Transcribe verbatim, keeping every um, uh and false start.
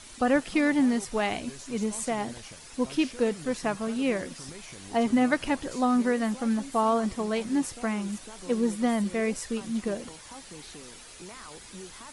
Butter cured in this way, it is said, will keep good for several years. I have never kept it longer than from the fall until late in the spring. It was then very sweet and good.